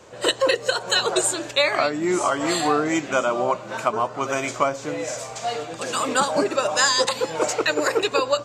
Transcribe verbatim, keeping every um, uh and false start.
I thought that was embarrassing. Are you are you worried that I won't come up with any questions? No, I'm not worried about that. I'm worried about what